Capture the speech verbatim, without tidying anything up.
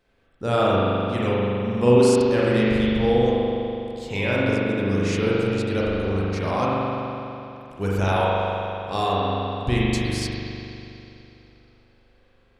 Um, you know, most everyday people can, doesn't mean they really should, can just get up and go on a jog without um, being too